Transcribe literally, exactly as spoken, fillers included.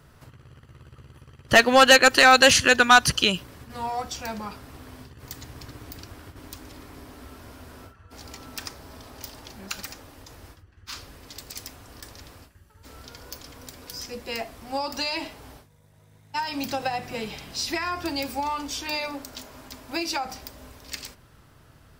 Tego młodego to ja odeślę do matki. No, trzeba. Sypie. Młody, daj mi to lepiej. Światło nie włączył. Wysiadł.